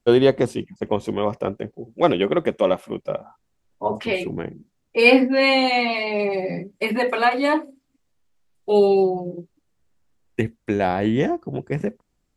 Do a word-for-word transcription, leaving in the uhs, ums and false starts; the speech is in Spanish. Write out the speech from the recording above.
Yo diría que sí, que se consume bastante en Cuba. Bueno, yo creo que toda la fruta se Ok. consume. ¿Es de, es de playa o ¿De playa? ¿Cómo que es de...?